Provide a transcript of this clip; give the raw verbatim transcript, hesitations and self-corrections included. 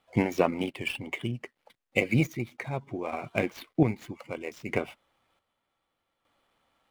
Im Samnitischen Krieg erwies sich Capua als unzuverlässiger